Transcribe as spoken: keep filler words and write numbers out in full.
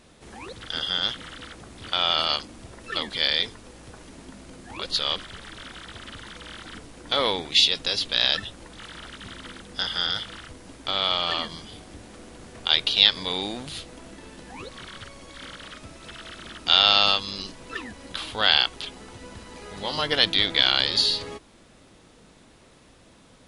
Uh-huh. Uh, okay. What's up? Oh, shit, that's bad. Uh-huh. Um... I can't move? Um... Crap. What am I gonna do, guys?